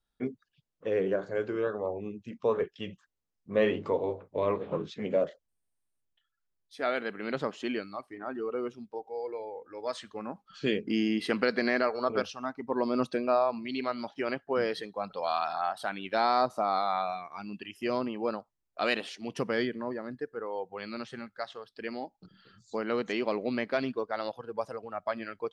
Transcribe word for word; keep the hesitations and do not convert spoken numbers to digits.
eh, que la gente tuviera como un tipo de kit médico o, o algo similar. Sí, a ver, de primeros auxilios, ¿no? Al final, yo creo que es un poco lo, lo básico, ¿no? Sí, Y siempre tener alguna sí, persona que por lo menos tenga mínimas nociones, pues, en cuanto a sanidad, a, a nutrición y bueno, a ver, es mucho pedir, ¿no? Obviamente, pero poniéndonos en el caso extremo, pues lo que te digo, algún mecánico que a lo mejor te puede hacer algún apaño en el coche